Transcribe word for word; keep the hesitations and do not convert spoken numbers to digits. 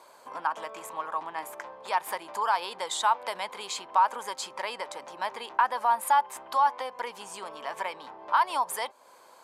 în atletismul românesc, iar săritura ei de șapte metri și patruzeci și trei de centimetri a devansat toate previziunile vremii. Anii optzeci